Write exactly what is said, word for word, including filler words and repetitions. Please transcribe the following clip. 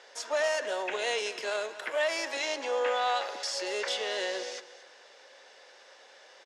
When I wake up, craving your oxygen.